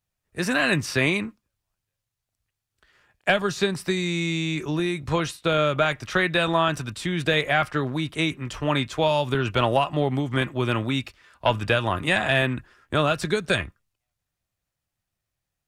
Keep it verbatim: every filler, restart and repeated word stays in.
Isn't that insane? Ever since the league pushed uh, back the trade deadline to the Tuesday after Week eight in twenty twelve, there's been a lot more movement within a week of the deadline. Yeah, and you know that's a good thing.